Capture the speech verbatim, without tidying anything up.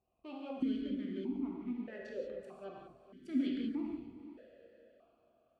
Tuy nhiên với tập đoàn lớn khoảng hai mươi ba triệu sản phẩm, cho đẩy công tác